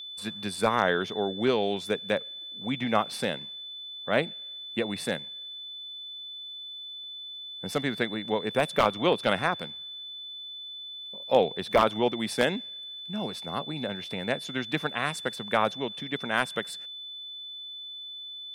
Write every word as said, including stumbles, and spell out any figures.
desires or wills that, that we do not sin, right? Yet we sin. And some people think, well, if that's God's will, it's going to happen. Oh, it's God's will that we sin? No, it's not. We understand that. So there's different aspects of God's will, two different aspects